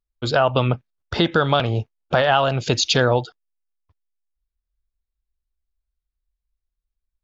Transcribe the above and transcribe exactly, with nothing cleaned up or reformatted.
album Paper Money by Alan Fitzgerald.